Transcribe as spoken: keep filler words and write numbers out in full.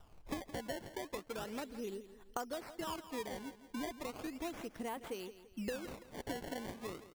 सदस्य टेकड्यांमधील अगस्त्यार्कूडम या प्रसिद्ध शिखराचे बेस स्टेशन आहे.